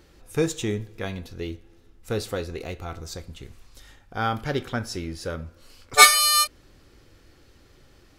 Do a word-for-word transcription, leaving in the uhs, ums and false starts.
First tune going into the first phrase of the A part of the second tune. Um, Paddy Clancy's um,